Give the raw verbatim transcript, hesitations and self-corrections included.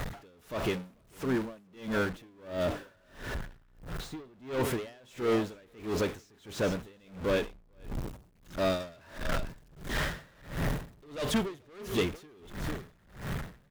a fucking three-run dinger to uh, seal the deal for the Astros, and I think it was like the sixth or seventh inning, but uh, uh, it was Altuve's birthday, too.